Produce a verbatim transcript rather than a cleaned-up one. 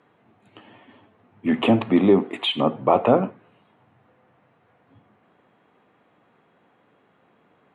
You can't believe it's not butter?